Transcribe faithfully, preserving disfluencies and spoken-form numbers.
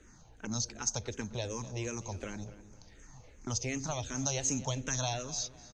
a menos que hasta que tu empleador diga lo contrario. Los tienen trabajando allá a cincuenta grados